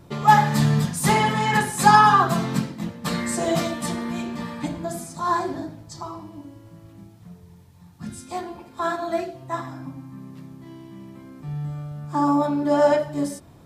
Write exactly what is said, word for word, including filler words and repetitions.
Sing me a song, sing it to me in the silent tone. It's getting kind of late now. I wonder if you're